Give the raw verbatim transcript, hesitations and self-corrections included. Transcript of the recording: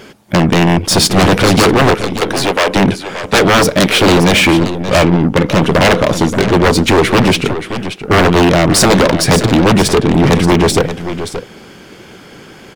and then systematically get rid of it because you've identified that was actually an issue um, when it came to the Holocaust, is that there was a Jewish register. All of the um, synagogues had to be registered, and you had to register